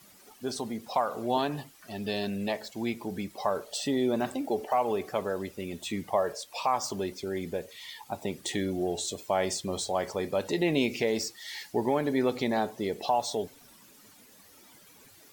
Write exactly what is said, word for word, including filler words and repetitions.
this will be part one, and then next week will be part two. And I think we'll probably cover everything in two parts, possibly three, but I think two will suffice most likely. But in any case, we're going to be looking at the Apostle